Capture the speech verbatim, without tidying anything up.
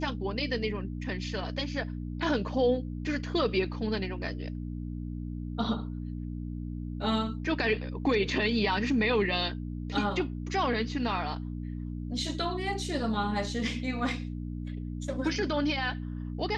像国内的那种城市了，但是它很空，就是特别空的那种感觉。啊，嗯，就感觉鬼城一样，就是没有人，嗯、就不知道人去哪儿了。你是冬天去的吗？还是因为不是冬天？我感